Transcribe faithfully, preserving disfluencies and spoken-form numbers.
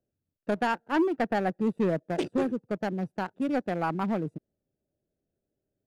Tota, Annika täällä kysyy, että suositko tämmöistä kirjoitellaan mahdollisimman?